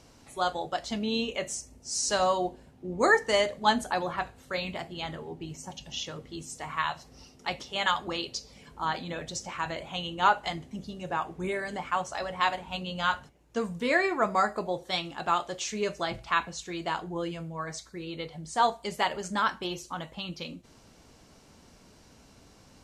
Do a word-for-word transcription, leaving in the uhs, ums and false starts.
level, but to me it's so worth it. Once I will have it framed at the end, it will be such a showpiece to have. I cannot wait, uh, you know, just to have it hanging up and thinking about where in the house I would have it hanging up. The very remarkable thing about the Tree of Life tapestry that William Morris created himself is that it was not based on a painting.